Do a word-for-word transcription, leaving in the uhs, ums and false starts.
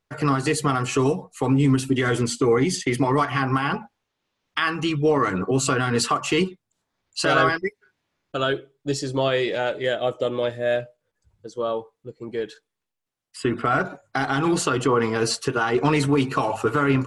Recognise this man, I'm sure, from numerous videos and stories. He's my right-hand man, Andy Warren, also known as Hutchie. Say hello, hello Andy. Hello. This is my, uh, yeah, I've done my hair as well, looking good. Superb. Uh, and also joining us today on his week off, a very important